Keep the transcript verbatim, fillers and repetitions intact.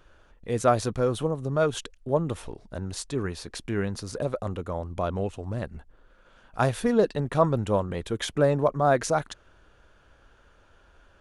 is, I suppose, one of the most wonderful and mysterious experiences ever undergone by mortal men. I feel it incumbent on me to explain what my exact